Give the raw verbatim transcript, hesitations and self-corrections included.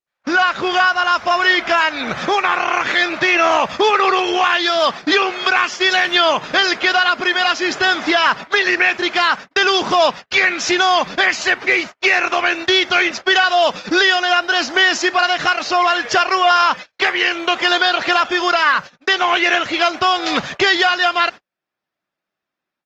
La jugada la fabrican un argentino, un uruguayo y un brasileño. El que da la primera asistencia milimétrica de lujo. ¿Quién sino ese pie izquierdo bendito inspirado? Lionel Andrés Messi para dejar solo al charrúa, que viendo que le emerge la figura de Neuer el gigantón, que ya le ha marcado